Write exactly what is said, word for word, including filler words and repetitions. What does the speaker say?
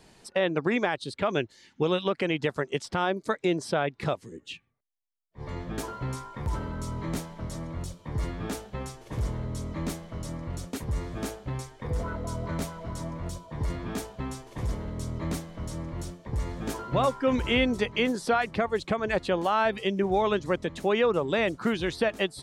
And the rematch is coming. Will it look any different? It's time for Inside Coverage. Welcome into Inside Coverage, coming at you live in New Orleans with the Toyota Land Cruiser set at